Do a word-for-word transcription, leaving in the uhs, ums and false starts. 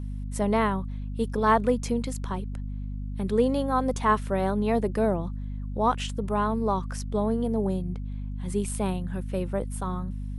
So now he gladly tuned his pipe, and leaning on the taffrail near the girl, watched the brown locks blowing in the wind as he sang her favorite song.